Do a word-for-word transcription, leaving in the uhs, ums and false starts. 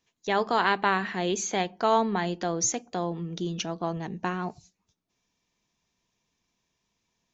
有個亞伯喺石崗米道識到唔見左個銀包